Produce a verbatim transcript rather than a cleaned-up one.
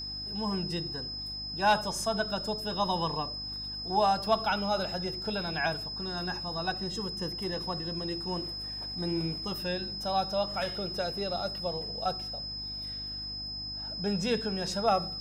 مهم جدا. قالت الصدقة تطفي غضب الرب، وأتوقع أنه هذا الحديث كلنا نعرفه كلنا نحفظه، لكن شوف التذكير يا إخواني لما يكون من طفل ترى أتوقع يكون تأثيره أكبر وأكثر. بنجيكم يا شباب